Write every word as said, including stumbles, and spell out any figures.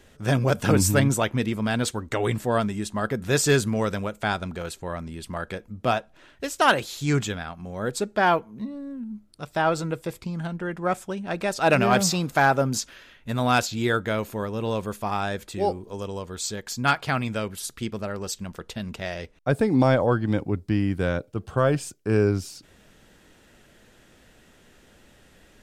than what those mm-hmm. things like Medieval Madness were going for on the used market. This is more than what Fathom goes for on the used market, but it's not a huge amount more. It's about eh, a thousand to fifteen hundred, roughly. I guess I don't know. Yeah. I've seen Fathoms in the last year go for a little over five to well, a little over six, not counting those people that are listing them for ten K. I think my argument would be that the price is